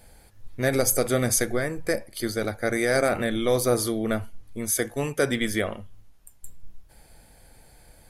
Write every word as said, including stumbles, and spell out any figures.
Nella stagione seguente chiuse la carriera nell'Osasuna, in Segunda División.